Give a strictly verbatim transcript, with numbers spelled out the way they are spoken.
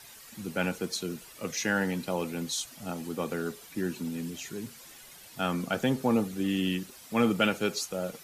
the benefits of, of sharing intelligence uh, with other peers in the industry. Um, I think one of the one of the benefits that